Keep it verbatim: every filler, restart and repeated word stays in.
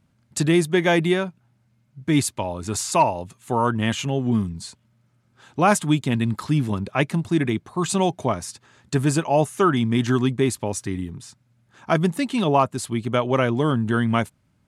Today's big idea? Baseball is a solve for our national wounds. Last weekend in Cleveland, I completed a personal quest to visit all thirty Major League Baseball stadiums. I've been thinking a lot this week about what I learned during my